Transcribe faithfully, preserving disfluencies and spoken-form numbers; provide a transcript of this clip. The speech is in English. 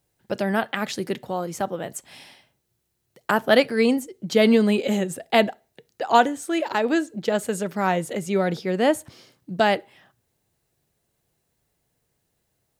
but they're not actually good quality supplements. Athletic Greens genuinely is. And honestly, I was just as surprised as you are to hear this, but